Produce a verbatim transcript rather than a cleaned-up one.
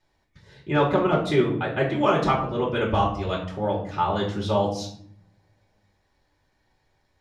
You know, coming up too, I, I do want to talk a little bit about the Electoral College results.